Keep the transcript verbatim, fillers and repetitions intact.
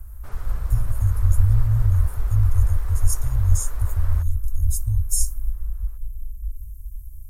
Response. Response.